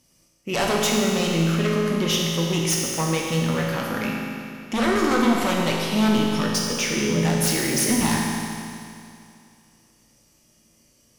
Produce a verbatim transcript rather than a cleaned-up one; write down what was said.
The other two remained in critical condition for weeks before making a recovery. The only living thing that can eat parts of the tree without serious impact